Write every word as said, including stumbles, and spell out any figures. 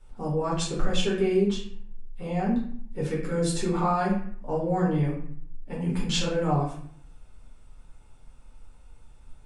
I'll watch the pressure gauge, and if it goes too high, I'll warn you, and you can shut it off.